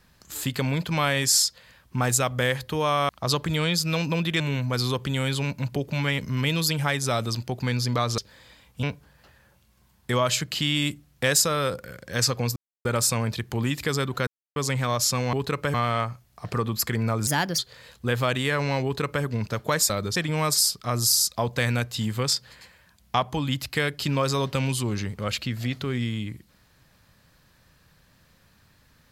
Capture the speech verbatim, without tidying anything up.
fica muito mais, mais aberto a... As opiniões, não, não diria um, mas as opiniões um, um pouco me, menos enraizadas, um pouco menos embasadas. Então, eu acho que essa, essa consideração entre políticas educativas em relação a outra pergunta, a produtos criminalizados, levaria a uma outra pergunta. Quais seriam as, as alternativas à política que nós adotamos hoje? Eu acho que Vitor e...